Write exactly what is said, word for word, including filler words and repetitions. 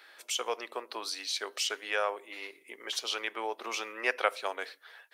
w przewodni kontuzji się przewijał i, i myślę, że nie było drużyn nietrafionych